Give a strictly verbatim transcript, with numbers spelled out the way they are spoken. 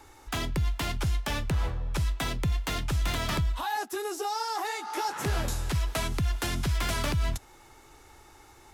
Hayatınıza hey katın.